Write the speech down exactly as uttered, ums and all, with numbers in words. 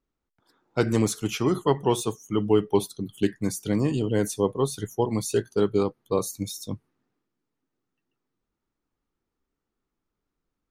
Одним из ключевых вопросов в любой постконфликтной стране является вопрос реформы сектора безопасности.